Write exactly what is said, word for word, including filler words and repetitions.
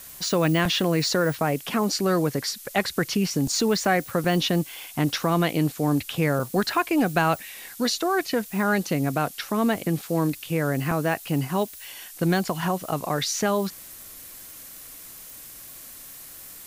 So a nationally certified counselor with ex- expertise in suicide prevention and trauma-informed care. We're talking about restorative parenting, about trauma-informed care and how that can help the mental health of ourselves